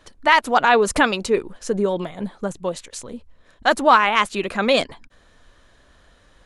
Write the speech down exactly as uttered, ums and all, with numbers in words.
"That's what I was coming to," said the old man, less boisterously. "That's why I asked you to come in."